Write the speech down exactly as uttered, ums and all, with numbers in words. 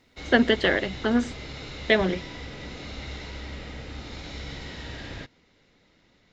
Bastante chévere. Entonces, démosle.